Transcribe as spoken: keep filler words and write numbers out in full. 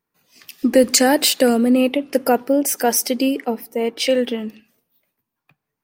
The judge terminated the couple's custody of their children.